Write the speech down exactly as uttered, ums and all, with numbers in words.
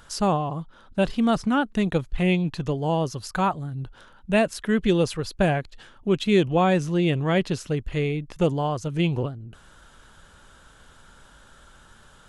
saw that he must not think of paying to the laws of Scotland that scrupulous respect which he had wisely and righteously paid to the laws of England.